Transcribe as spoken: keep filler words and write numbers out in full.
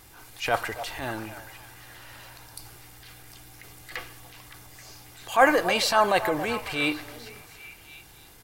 chapter ten. Part of it may sound like a repeat,